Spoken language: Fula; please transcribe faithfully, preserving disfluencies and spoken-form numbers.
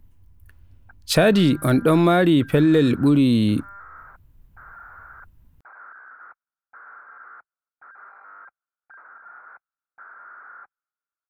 Chadi on ɗon mari pellel ɓuri